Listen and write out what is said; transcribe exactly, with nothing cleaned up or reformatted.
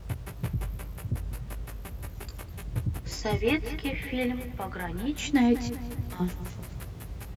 советский фильм пограничная тишина.